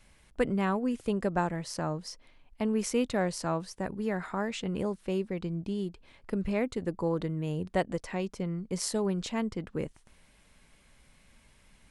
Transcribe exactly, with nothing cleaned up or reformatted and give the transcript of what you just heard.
But now we think about ourselves, and we say to ourselves that we are harsh and ill-favored indeed compared to the golden maid that the Titan is so enchanted with.